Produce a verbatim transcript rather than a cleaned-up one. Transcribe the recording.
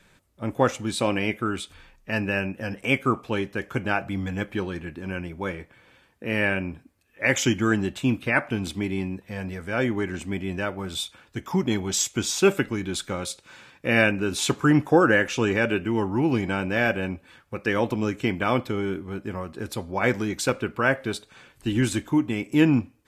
unquestionably saw anchors, and then an anchor plate that could not be manipulated in any way. And actually during the team captains meeting and the evaluators meeting, that was, the Kootenai was specifically discussed. And the Supreme Court actually had to do a ruling on that. And what they ultimately came down to, you know, it's a widely accepted practice to use the Kootenai in